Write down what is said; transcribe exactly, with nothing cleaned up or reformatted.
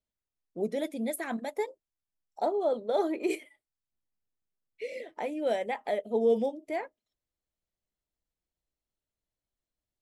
ودولت الناس عامة. اه والله. ايوه، لا هو ممتع.